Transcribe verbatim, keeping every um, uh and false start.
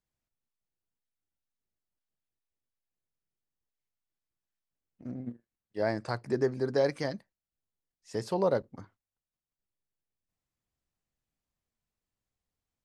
Hmm, Yani taklit edebilir derken ses olarak mı?